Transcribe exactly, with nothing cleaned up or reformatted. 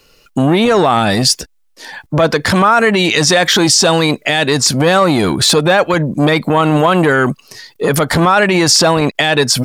realized, but the commodity is actually selling at its value. So that would make one wonder, if a commodity is selling at its